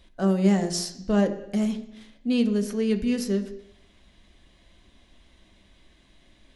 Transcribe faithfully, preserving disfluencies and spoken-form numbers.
Oh, yes, but, eh, needlessly abusive.